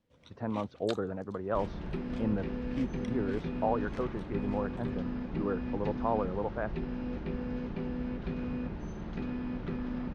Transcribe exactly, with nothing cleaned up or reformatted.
to ten months older than everybody else. In the peak years, all your coaches gave you more attention. You were a little taller, a little faster.